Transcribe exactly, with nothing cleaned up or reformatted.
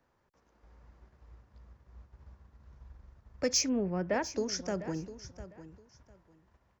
почему вода тушит огонь